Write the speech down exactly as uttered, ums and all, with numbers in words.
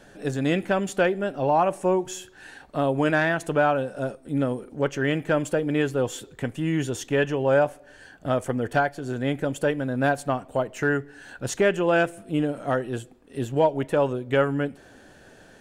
As an income statement, a lot of folks, uh, when asked about a, a, you know, what your income statement is, they'll confuse a Schedule F uh, from their taxes as an income statement, and that's not quite true. A Schedule F, you know, are, is is what we tell the government.